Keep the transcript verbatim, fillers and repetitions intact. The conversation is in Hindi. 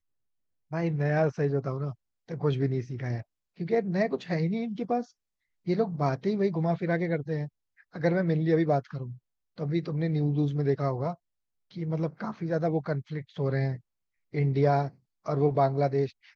भाई नया सही बताऊं ना, तो कुछ भी नहीं सीखा है, क्योंकि यार नया कुछ है ही नहीं इनके पास। ये लोग बातें ही वही घुमा फिरा के करते हैं। अगर मैं मेनली अभी बात करूं, तो अभी तुमने न्यूज व्यूज में देखा होगा कि मतलब काफी ज्यादा वो कन्फ्लिक्ट्स हो रहे हैं, इंडिया और वो बांग्लादेश।